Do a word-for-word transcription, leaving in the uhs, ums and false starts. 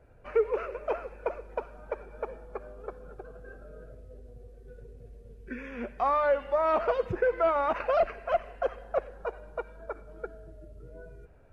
Ay, bájate,